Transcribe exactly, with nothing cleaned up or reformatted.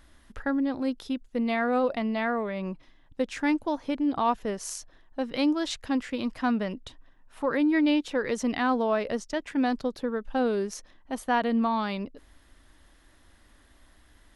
permanently keep the narrow and narrowing, the tranquil hidden office of English country incumbent, for in your nature is an alloy as detrimental to repose as that in mine.